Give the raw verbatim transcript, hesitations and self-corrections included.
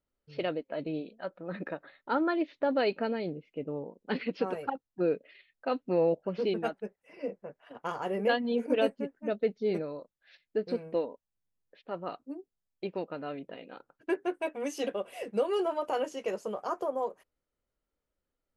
調うん。べたり、あとなんか、あんまりスタバ行かないんですけど、なんかちょっとはい。カップ、カップを欲しいな。あ、あれね。無駄にフラチ、フラペチーノ。で、うん。ちょっと、スタバ行こうかな、みたいな。むしろ飲むのも楽しいけど、その後の